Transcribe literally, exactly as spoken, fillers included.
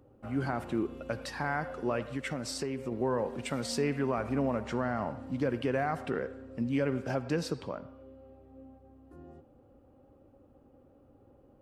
You have to attack like you're trying to save the world. You're trying to save your life. You don't want to drown. You got to get after it, and you got to have discipline.